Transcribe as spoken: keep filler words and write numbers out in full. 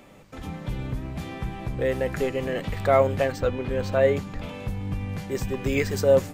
when I create an account and submit a site. This, this is a